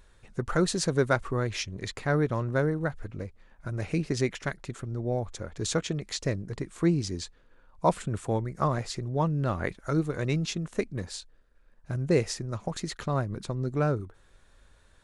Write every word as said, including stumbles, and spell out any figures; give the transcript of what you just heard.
The process of evaporation is carried on very rapidly, and the heat is extracted from the water to such an extent that it freezes, often forming ice in one night over an inch in thickness, and this in the hottest climates on the globe.